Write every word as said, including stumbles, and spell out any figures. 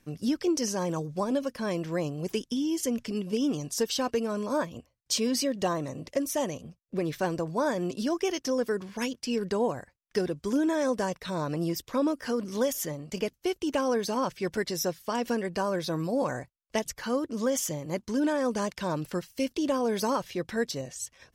You can design a one-of-a-kind ring with the ease and convenience of shopping online. Choose your diamond and setting. When you find the one, you'll get it delivered right to your door. Go to Blue Nile dot com and use promo code LISTEN to get fifty dollars off your purchase of five hundred dollars or more. That's code LISTEN at Blue Nile dot com for fifty dollars off your purchase.